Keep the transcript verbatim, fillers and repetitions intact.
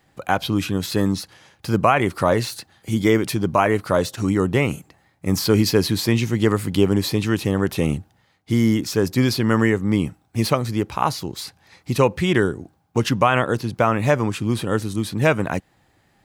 absolution of sins to the body of Christ. He gave it to the body of Christ who he ordained. And so he says, whose sins you forgive are forgiven, whose sins you retain are retained. He says, do this in memory of me. He's talking to the apostles. He told Peter, what you bind on earth is bound in heaven, what you loose on earth is loose in heaven. I